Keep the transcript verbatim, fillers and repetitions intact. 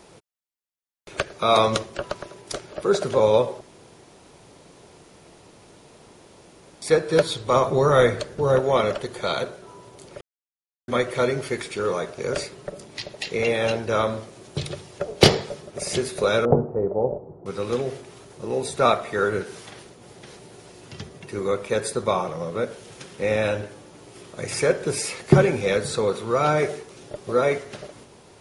Um, first of all, set this about where I where I want it to cut. My cutting fixture like this, and um, it sits flat on the table with a little a little stop here to to uh, catch the bottom of it, and I set this cutting head so it's right right